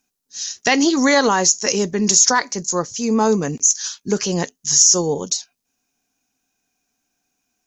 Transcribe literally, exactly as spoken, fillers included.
Then he realized that he had been distracted for a few moments looking at the sword.